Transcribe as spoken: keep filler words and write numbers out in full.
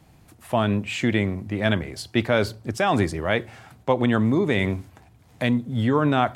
fun shooting the enemies, because it sounds easy, right? But when you're moving and you're not